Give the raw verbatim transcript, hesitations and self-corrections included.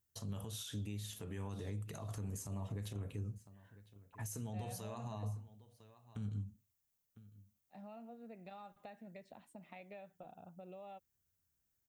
اصلا ما يخش الجيش فبيقعد يعيد اكتر من سنه وحاجات شبه كده. حاسس الموضوع آه، هو انا بصراحه. م-م. هو انا فترة الجامعة بتاعتي ما كانتش احسن حاجة ف- فاللي هو